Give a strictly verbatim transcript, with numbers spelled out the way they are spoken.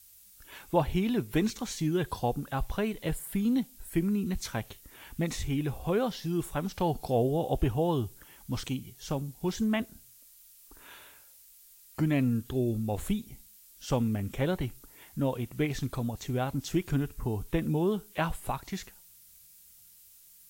hvor hele venstre side af kroppen er præget af fine, feminine træk, mens hele højre side fremstår grovere og behåret, måske som hos en mand. Gynandromorfi, som man kalder det, når et væsen kommer til verden tvekønnet på den måde, er faktisk